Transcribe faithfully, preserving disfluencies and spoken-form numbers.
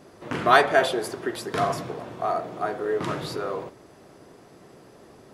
My passion is to preach the gospel. Uh, I very much so.